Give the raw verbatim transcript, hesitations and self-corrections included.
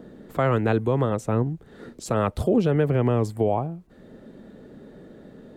faire un album ensemble sans trop jamais vraiment se voir.